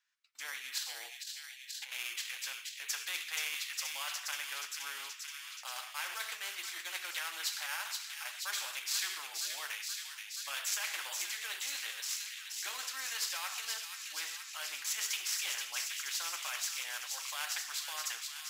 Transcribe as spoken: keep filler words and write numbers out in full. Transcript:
very useful page. It's a, it's a big page. It's a lot to kind of go through. Uh, I recommend if you're going to go down this path, I, first of all, I think it's super rewarding, but second of all, if you're going to do this, go through this document with an existing skin, like the Personified skin or Classic Responsive,